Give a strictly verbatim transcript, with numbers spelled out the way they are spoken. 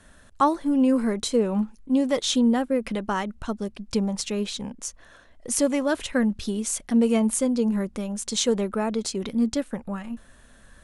All who knew her, too, knew that she never could abide public demonstrations, so they left her in peace and began sending her things to show their gratitude in a different way.